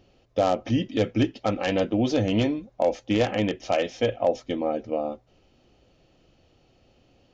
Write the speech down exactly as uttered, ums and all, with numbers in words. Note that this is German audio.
Da blieb ihr Blick an einer Dose hängen, auf der eine Pfeife aufgemalt war.